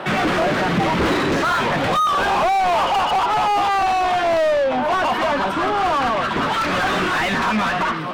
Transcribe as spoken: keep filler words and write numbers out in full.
Oh, was für ein Tor! Ein Hammer!